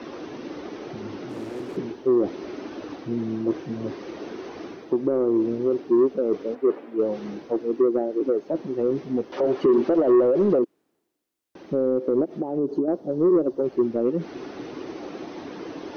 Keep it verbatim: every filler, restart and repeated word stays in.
Correct. Một cuộc đời nghiên cứu về cái việc ông ấy đưa ra cái đề xuất như thế, một công trình rất là lớn để phải mất bao nhiêu trí óc, anh nghĩ là công trình đấy đấy.